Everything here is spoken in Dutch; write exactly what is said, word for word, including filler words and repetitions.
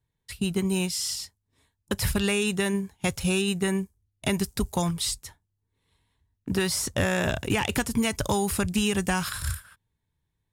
geschiedenis, het verleden, het heden en de toekomst. Dus uh, ja, ik had het net over Dierendag.